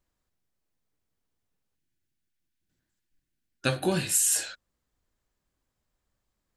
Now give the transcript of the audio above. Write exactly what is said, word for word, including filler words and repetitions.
طب كويس.